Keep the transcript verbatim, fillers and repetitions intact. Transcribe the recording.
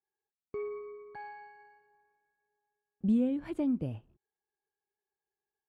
미엘 화장대